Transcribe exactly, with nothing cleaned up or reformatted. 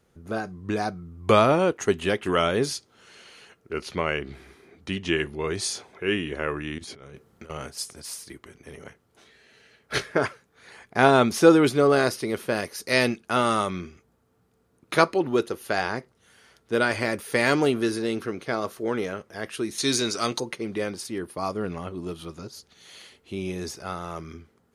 Blah, blah, blah, trajectorize. That's my D J voice. Hey, how are you tonight? No, that's, that's stupid. Anyway. um, so there was no lasting effects. And um, coupled with the fact that I had family visiting from California. Actually, Susan's uncle came down to see her father-in-law who lives with us. He is um,